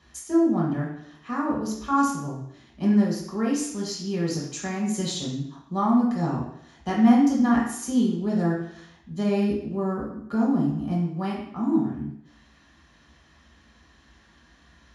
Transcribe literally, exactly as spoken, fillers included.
still wonder how it was possible, in those graceless years of transition long ago, that men did not see whither they were going and went on.